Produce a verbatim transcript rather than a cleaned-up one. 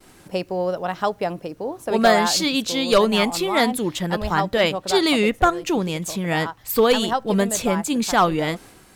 我们是一支由年轻人组成的团队，致力于帮助年轻人，所以我们前进校园。